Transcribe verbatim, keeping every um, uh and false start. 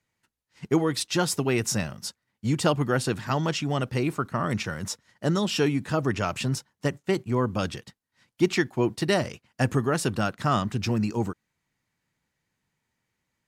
It works just the way it sounds. You tell Progressive how much you want to pay for car insurance, and they'll show you coverage options that fit your budget. Get your quote today at Progressive dot com to join the over...